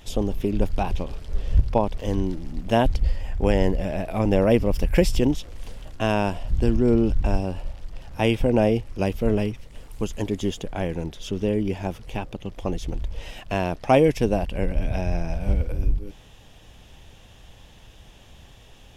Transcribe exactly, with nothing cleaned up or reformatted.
on the field of battle. But in that, when uh, on the arrival of the Christians, uh, the rule uh, eye for an eye, life for life was introduced to Ireland. So there you have capital punishment. Uh, prior to that, uh, uh,